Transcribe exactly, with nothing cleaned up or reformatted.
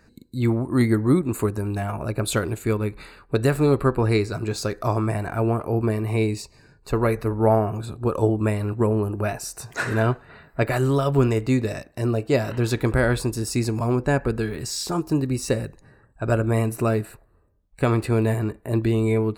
you you're rooting for them now. Like I'm starting to feel like, well, definitely with Purple Haze, I'm just like, oh man, I want Old Man Hayes to right the wrongs with Old Man Roland West, you know? Like, I love when they do that. And, like, yeah, there's a comparison to season one with that, but there is something to be said about a man's life coming to an end and being able